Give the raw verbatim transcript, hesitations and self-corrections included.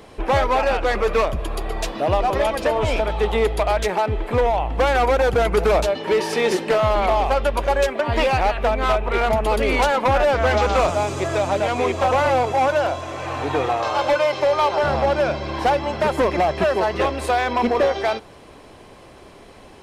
Baik, apa yang betul? Dalam mengatur strategi peralihan keluar. Baik, apa yang betul? Krisis ke satu perkara yang penting. Kesihatan dan ekonomi. Baik, apa yang betul? Dan kita hadapi pada itulah. Tak boleh tolak apa yang border. Saya minta seketika saja. Saya memulakan